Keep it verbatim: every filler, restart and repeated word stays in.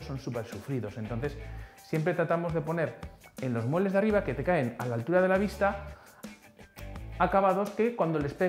son súper sufridos. Entonces siempre tratamos de poner en los muebles de arriba, que te caen a la altura de la vista, acabados que cuando les pegas